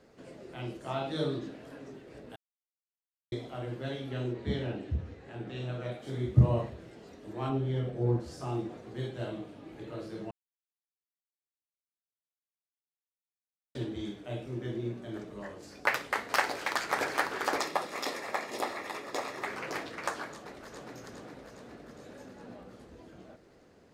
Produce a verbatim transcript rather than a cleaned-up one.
And Kajal are a very young parent, and they have actually brought a one-year-old son with them because they want. Indeed, I think they need an applause.